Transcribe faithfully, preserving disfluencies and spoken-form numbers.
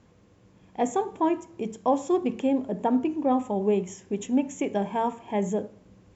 at some point it also became a dumping ground for waste which makes it a health hazard